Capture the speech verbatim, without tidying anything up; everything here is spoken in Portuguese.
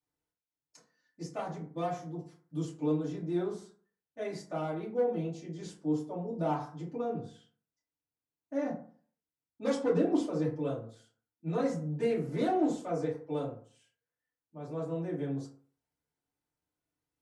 Estar debaixo do, dos planos de Deus é estar igualmente disposto a mudar de planos. É, nós podemos fazer planos, nós devemos fazer planos, mas nós não devemos